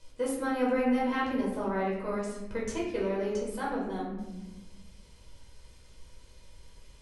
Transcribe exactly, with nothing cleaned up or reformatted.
This money will bring them happiness, all right, of course, particularly to some of them.